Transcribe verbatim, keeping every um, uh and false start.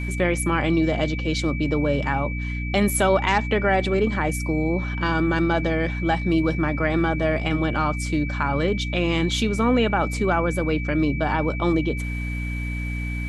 was very smart and knew that education would be the way out. And so after graduating high school, um, my mother left me with my grandmother and went off to college. And she was only about two hours away from me, but I would only get to